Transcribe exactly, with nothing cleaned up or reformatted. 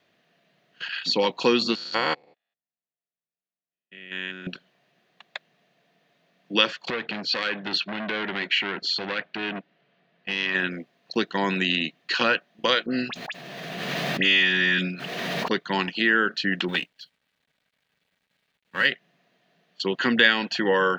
So I'll close this out and left click inside this window to make sure it's selected, and click on the cut button and click on here to delete. Alright, so we'll come down to our